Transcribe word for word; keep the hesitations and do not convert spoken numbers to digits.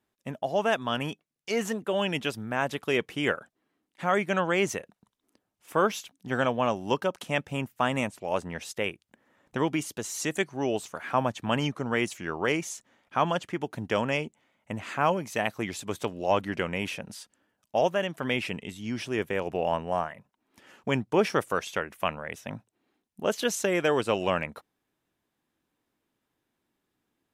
And all that money isn't going to just magically appear. How are you going to raise it? First, you're going to want to look up campaign finance laws in your state. There will be specific rules for how much money you can raise for your race, how much people can donate, and how exactly you're supposed to log your donations. All that information is usually available online. When Bush first started fundraising, let's just say there was a learning curve.